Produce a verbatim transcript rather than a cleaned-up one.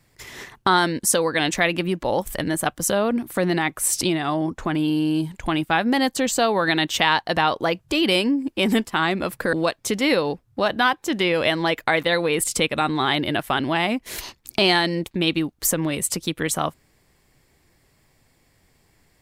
Um, so we're going to try to give you both in this episode for the next, you know, twenty, twenty-five minutes or so. We're going to chat about like dating in the time of COVID, what to do, what not to do, and like, are there ways to take it online in a fun way, and maybe some ways to keep yourself